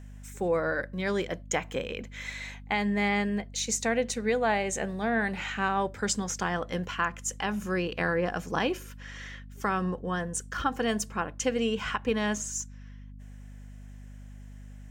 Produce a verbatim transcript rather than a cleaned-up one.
for nearly a decade. And then she started to realize and learn how personal style impacts every area of life, from one's confidence, productivity, happiness.